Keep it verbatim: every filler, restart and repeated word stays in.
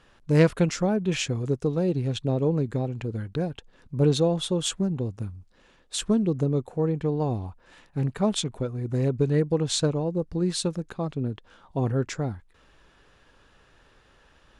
They have contrived to show that the lady has not only got into their debt, but has also swindled them, swindled them according to law, and consequently they have been able to set all the police of the Continent on her track.